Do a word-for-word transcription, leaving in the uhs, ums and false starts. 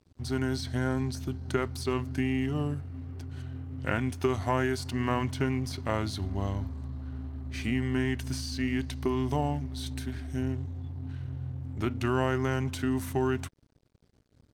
In his hands the depths of the earth, and the highest mountains as well. He made the sea, it belongs to him, the dry land too, for it